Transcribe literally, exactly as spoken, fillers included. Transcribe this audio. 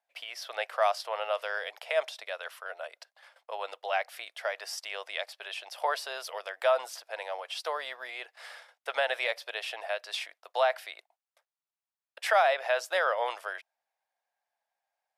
peace when they crossed one another and camped together for a night. But when the Blackfeet tried to steal the expedition's horses or their guns, depending on which story you read, the men of the expedition had to shoot the Blackfeet. The tribe has their own version.